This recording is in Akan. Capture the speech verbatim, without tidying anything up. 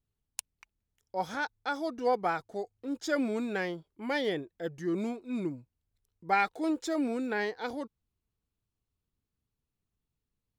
Ɔha ahodoɔ baako nkyɛmu nnan ma yɛn aduonu enum. Baako nkyɛmu nnan ahodoɔ